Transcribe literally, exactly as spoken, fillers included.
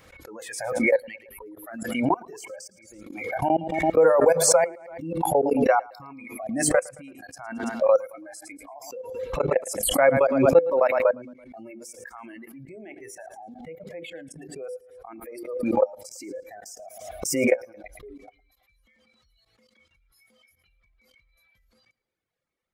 delicious. I hope you guys make it for your friends. If you want this recipe so you can make it at home, go to our website, eat holy dot com. You can find this recipe and a ton of other fun recipes. Also, click that subscribe button, click the like button, and leave us a comment. And if you do make this at home, take a picture and send it to us on Facebook. We would love to see that kind of stuff. I'll see you guys in the next video.